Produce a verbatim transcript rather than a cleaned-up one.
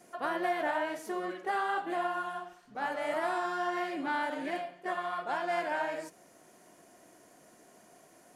Ballerai sul tabla, ballerai Marietta, ballerai